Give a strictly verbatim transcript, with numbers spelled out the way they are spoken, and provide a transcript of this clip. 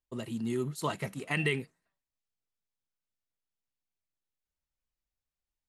that he knew. So like at the ending,